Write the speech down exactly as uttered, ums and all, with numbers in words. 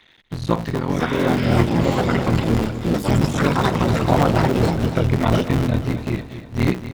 بالظبط كده، هو ده يعني بيكون برضه حاجه خفيفه. بس مش حاجه معلقتين دقيق دقيق